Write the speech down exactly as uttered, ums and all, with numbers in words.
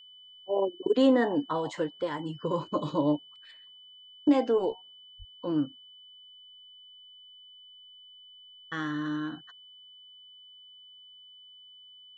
어 요리는 어 절대 아니고 근데도 음. 아.